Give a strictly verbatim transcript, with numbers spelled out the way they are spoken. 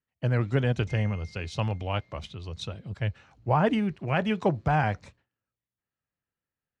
and they were good entertainment, let's say, summer blockbusters, let's say, okay? Why do you why do you go back